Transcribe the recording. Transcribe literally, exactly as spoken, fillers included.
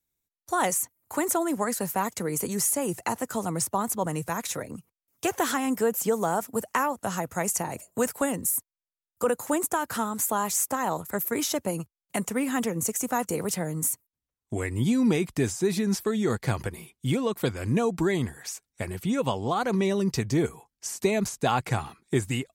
Plus, Quince only works with factories that use safe, ethical, and responsible manufacturing. Get the high-end goods you'll love without the high price tag with Quince. Go to quince.com slash style for free shipping and three sixty-five day returns. When you make decisions for your company, you look for the no-brainers. And if you have a lot of mailing to do, Stamps dot com is the